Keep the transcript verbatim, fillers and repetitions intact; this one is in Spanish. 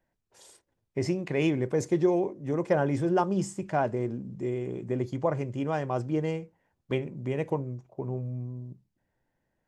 Es increíble, pues que yo, yo lo que analizo es la mística del, de- del equipo argentino, además viene, ven- viene con, con un,